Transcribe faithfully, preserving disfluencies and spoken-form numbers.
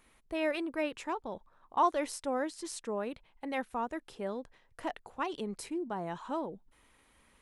They are in great trouble. All their stores destroyed, and their father killed, cut quite in two by a hoe.